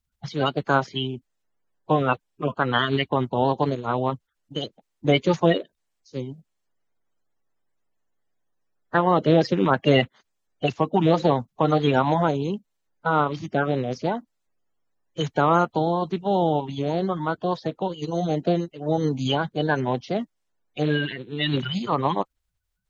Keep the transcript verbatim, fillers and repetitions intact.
La ciudad que está así, con la- los canales, con todo, con el agua. De, de hecho fue, sí. Ah, bueno, te iba a decir más que eh, fue curioso. Cuando llegamos ahí a visitar Venecia, estaba todo tipo bien, normal, todo seco, y en un momento, en, en un día, en la noche, el, el, el río, ¿no?